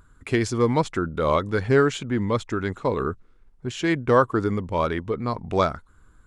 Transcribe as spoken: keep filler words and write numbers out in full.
In the case of a mustard dog, the hair should be mustard in color, a shade darker than the body but not black.